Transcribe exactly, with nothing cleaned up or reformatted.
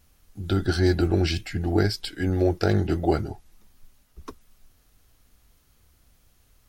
degré de longitude ouest une montagne de guano.